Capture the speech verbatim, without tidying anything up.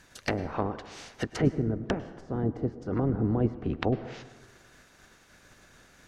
Earhart had taken the best scientists among her mice people